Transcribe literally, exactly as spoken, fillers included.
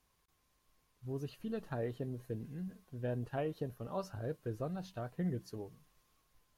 Wo sich viele Teilchen befinden, werden Teilchen von außerhalb besonders stark hingezogen.